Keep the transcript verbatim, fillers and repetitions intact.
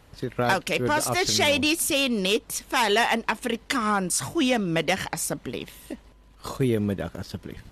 Okay, Pastor Shady sê net vir hulle in Afrikaans, goeiemiddag asseblief. Goeiemiddag asseblief.